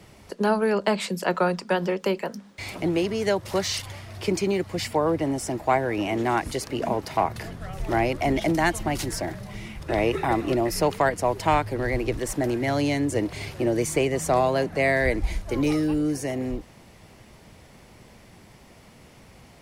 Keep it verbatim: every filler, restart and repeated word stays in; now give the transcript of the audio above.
Now real actions are going to be undertaken. And maybe they'll push, continue to push forward in this inquiry and not just be all talk, right? And and that's my concern, right? Um, you know, so far it's all talk and we're going to give this many millions and, you know, they say this all out there and the news and...